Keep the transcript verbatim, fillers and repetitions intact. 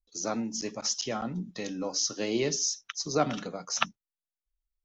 San Sebastián de los Reyes zusammengewachsen.